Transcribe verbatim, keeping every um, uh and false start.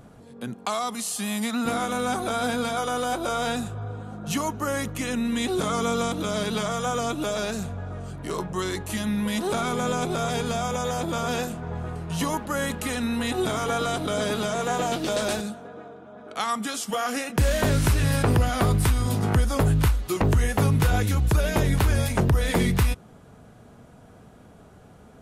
And I'll be singing la la la la la la la la. You're breaking me la la la la la la la la. You're breaking me la la la la la la la la. You're breaking me la la la la la la la la. I'm just right here dancing around to the rhythm, the rhythm that you play when you break it.